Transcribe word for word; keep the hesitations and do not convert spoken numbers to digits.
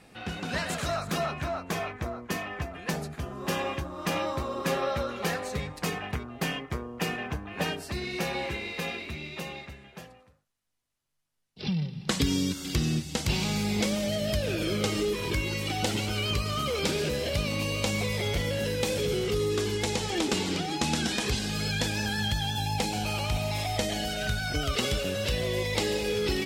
Let's cook, cook, cook, cook, cook. Let's cook. Let's eat. Let's eat.